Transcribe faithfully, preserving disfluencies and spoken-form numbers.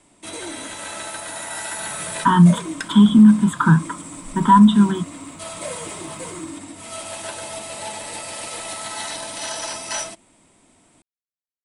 and, taking up his crook, began to awake.